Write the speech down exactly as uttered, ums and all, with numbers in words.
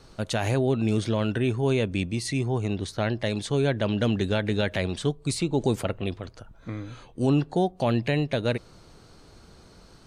चाहे वो news laundry हो या बीबीसी हो, हिंदुस्तान टाइम्स हो या डमडम डिगा डिगा टाइम्स हो, किसी को कोई फ़र्क नहीं पड़ता। उनको कंटेंट अगर